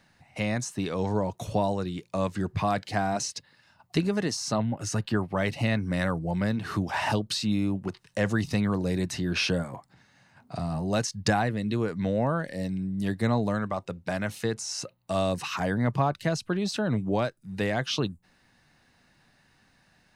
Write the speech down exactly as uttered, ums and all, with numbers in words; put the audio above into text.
enhance the overall quality of your podcast. Think of it as some as like your right-hand man or woman who helps you with everything related to your show. Uh, let's dive into it more, and you're going to learn about the benefits of hiring a podcast producer and what they actually